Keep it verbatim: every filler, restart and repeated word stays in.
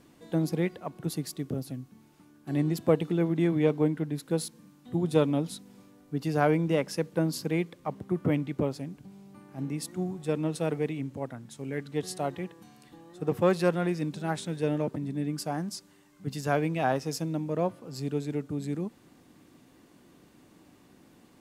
acceptance rate up to sixty percent. And in this particular video, we are going to discuss two journals which is having the acceptance rate up to twenty percent. And these two journals are very important. So let's get started. So the first journal is International Journal of Engineering Science, which is having a I S S N number of zero zero two zero.